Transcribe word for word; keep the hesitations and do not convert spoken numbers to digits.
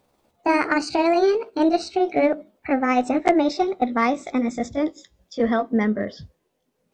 The Australian Industry Group provides information, advice, and assistance to help members.